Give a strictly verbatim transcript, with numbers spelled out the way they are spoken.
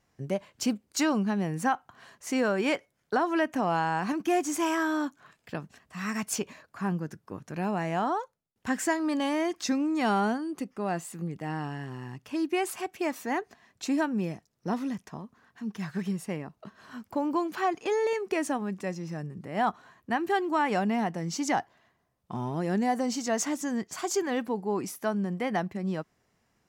근데 집중하면서 수요일 러브레터와 함께 해주세요. 그럼 다 같이 광고 듣고 돌아와요. 박상민의 중년 듣고 왔습니다. 케이비에스 해피 에프엠 주현미의 러브레터 함께하고 계세요. 공공팔일님께서 문자 주셨는데요. 남편과 연애하던 시절 어, 연애하던 시절 사진, 사진을 보고 있었는데 남편이 옆